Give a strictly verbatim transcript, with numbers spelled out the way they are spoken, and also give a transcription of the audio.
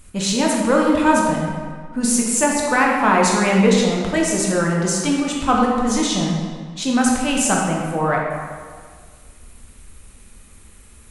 If she has a brilliant husband, whose success gratifies her ambition and places her in a distinguished public position, she must pay something for it.